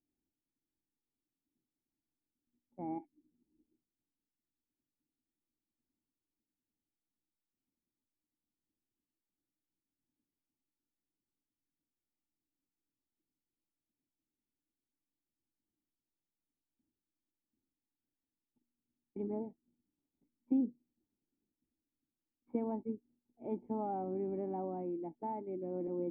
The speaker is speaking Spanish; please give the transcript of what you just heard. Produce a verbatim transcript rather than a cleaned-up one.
Sí. Primero, sí, llego así, echo a hervir el agua y la sal y luego le voy